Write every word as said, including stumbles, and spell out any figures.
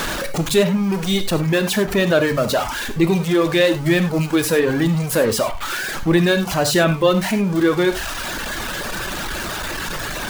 국제 핵무기 전면 철폐의 날을 맞아 미국 뉴욕의 유엔 본부에서 열린 행사에서 우리는 다시 한번 핵무력을